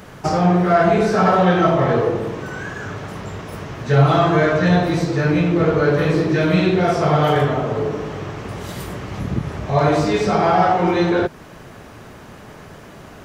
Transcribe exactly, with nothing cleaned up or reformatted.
आसमान का ही सहारा लेना पड़ेगा। जहां बैठे हैं, इस जमीन पर बैठे, इस जमीन का सहारा लेना पड़ेगा और इसी सहारा को लेकर